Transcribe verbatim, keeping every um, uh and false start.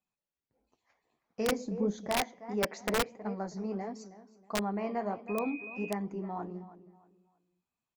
És buscat i extret en les mines com a mena de plom i d'antimoni.